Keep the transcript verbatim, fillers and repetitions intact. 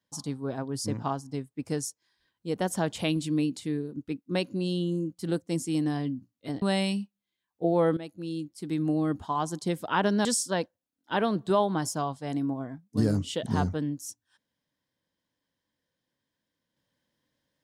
positive way. I would say mm. positive because, yeah, that's how changed me to be, make me to look things in a, in a way, or make me to be more positive. I don't know. Just like I don't dwell myself anymore when yeah, shit yeah. happens.